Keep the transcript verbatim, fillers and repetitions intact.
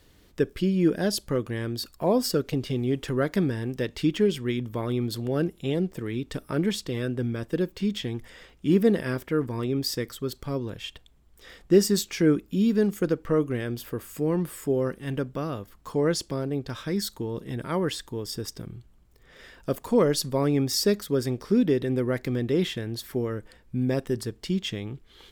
The P U S programs also continued to recommend that teachers read volumes one and three to understand the method of teaching even after volume six was published. This is true even for the programs for Form four and above, corresponding to high school in our school system. Of course, volume six was included in the recommendations for methods of teaching,